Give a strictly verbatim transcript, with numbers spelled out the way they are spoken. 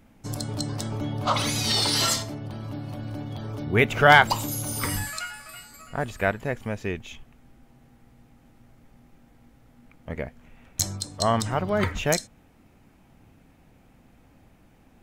Witchcraft. I just got a text message. Okay. Um, how do I check?